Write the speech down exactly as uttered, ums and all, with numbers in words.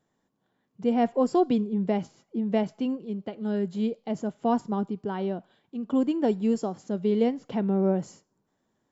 they have also been invest investing in technology as a force multiplier including the use of surveillance cameras